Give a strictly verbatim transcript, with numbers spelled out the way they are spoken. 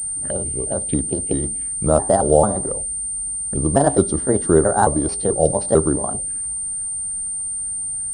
as, as T P P not that long ago. The benefits of free trade are obvious to almost everyone.